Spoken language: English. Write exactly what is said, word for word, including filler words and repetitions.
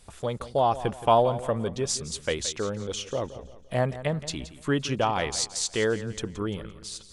A flowing cloth had fallen from the Dissen's face during the struggle, and empty, frigid eyes stared into Brienne's.